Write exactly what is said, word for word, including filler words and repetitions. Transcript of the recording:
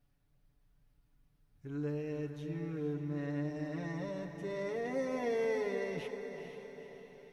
Legge me te